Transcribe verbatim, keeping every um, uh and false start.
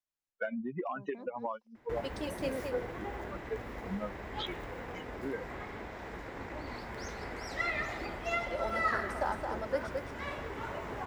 Ben dedi Antep lahmacunu falan. Peki senin onlar şey düşünüyor ya. Ona kalırsa aklıma da